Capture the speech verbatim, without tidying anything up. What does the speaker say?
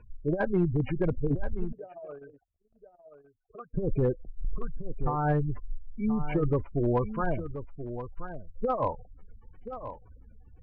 So that means that you're going to pay that means dollars per ticket per ticket times each of the four friends. Of the four friends. So, so